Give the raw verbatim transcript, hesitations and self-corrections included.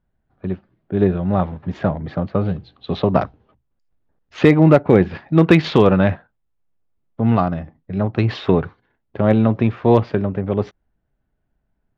Ele, beleza, vamos lá, missão, missão dos Estados Unidos, sou soldado. Segunda coisa, não tem soro, né? Vamos lá, né? Ele não tem soro. Então ele não tem força, ele não tem velocidade.